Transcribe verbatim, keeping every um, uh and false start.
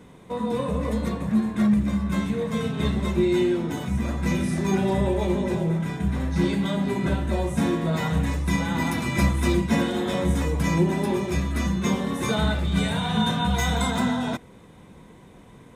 E o menino Deus abençoou, te mandou pra falsidade, se transformou num sabiá.